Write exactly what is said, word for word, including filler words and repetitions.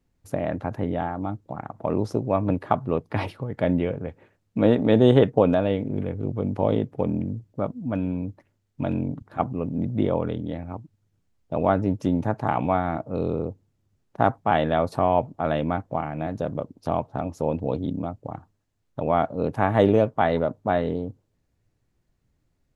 แสนพัทยามากกว่าเพราะรู้สึกว่ามันขับรถไกลกว่ากันเยอะเลยไม่ไม่ได้เหตุผลอะไรอย่างอื่นเลยคือเป็นเพราะเหตุผลแบบมันมันขับรถนิดเดียวอะไรอย่างเงี้ยครับแต่ว่าจริงๆถ้าถามว่าเออถ้าไปแล้วชอบอะไรมากกว่านะจะแบบชอบทางโซนหัวหินมากกว่าแต่ว่าเออถ้าให้เลือกไปแบบไป